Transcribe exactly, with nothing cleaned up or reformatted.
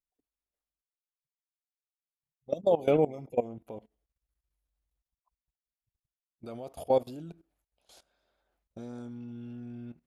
Non, non, vraiment, même pas, même pas. Donne-moi trois villes. Euh,